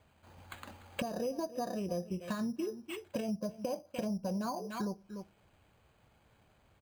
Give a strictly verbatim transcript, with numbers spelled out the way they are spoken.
Carrer de Carreres i Santi, trenta-set trenta-nou, Luc.